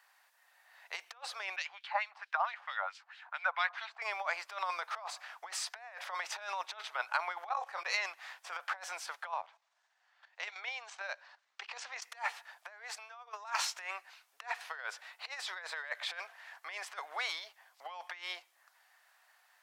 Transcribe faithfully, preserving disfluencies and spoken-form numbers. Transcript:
It does mean that he came to die for us, and that by trusting in what he's done on the cross, we're spared from eternal judgment, and we're welcomed in to the presence of God. It means that because of his death, there is no lasting death for us. His resurrection means that we will be